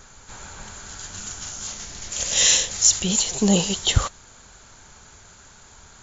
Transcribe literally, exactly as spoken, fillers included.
спирит на ютуб